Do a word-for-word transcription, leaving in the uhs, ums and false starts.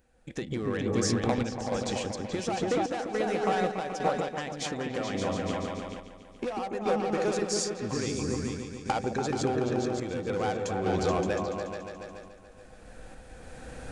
that you were in with some prominent politicians, because I think that really highlights what's actually going on. Yeah, I mean, look, because it's green, uh, because it's all going to add towards our net.